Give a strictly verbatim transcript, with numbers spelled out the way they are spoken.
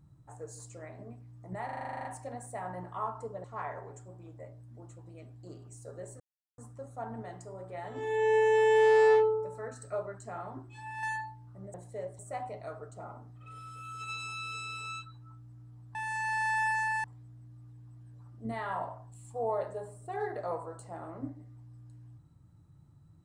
the string, and that's going to sound an octave and higher, which will be the which will be an E. So this is the fundamental again, the first overtone, and the fifth, second overtone. Now for the third overtone,